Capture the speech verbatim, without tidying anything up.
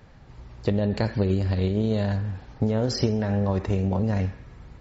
Cho nên các vị hãy nhớ siêng năng ngồi thiền mỗi ngày.